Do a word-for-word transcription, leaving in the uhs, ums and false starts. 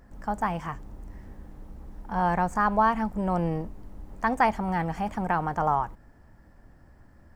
เข้าใจค่ะ เอ่อ เราทราบว่าทางคุณนนท์ตั้งใจทำงานให้ทางเรามาตลอด